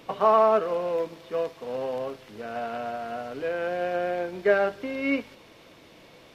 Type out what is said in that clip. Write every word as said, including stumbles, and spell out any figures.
Haromtyakot jelengeti,